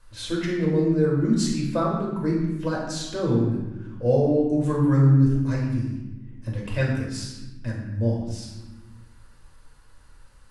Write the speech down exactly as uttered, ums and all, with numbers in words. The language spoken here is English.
Searching among their roots, he found a great flat stone, all overgrown with ivy and acanthus and moss.